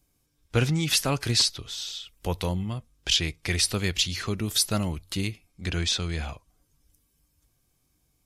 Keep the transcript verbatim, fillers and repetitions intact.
První vstal Kristus, potom při Kristově příchodu vstanou ti, kdo jsou jeho.